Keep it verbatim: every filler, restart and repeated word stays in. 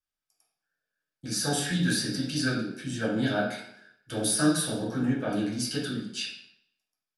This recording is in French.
Il s'ensuit de cet épisode plusieurs miracles, dont cinq sont reconnus par l'Église catholique.